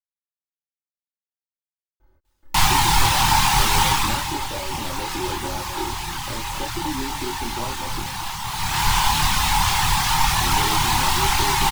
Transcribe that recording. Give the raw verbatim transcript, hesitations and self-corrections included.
Especially